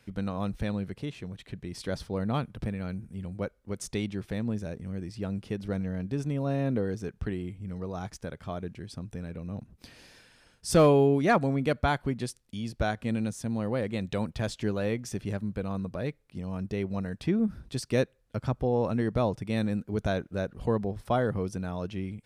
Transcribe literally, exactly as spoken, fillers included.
you've been on family vacation, which could be stressful or not, depending on, you know, what, what stage your family's at. You know, are these young kids running around Disneyland, or is it pretty, you know, relaxed at a cottage or something? I don't know. So yeah, when we get back, we just ease back in in a similar way. Again, don't test your legs if you haven't been on the bike, you know, on day one or two. Just get a couple under your belt. Again, in, with that, that horrible fire hose analogy,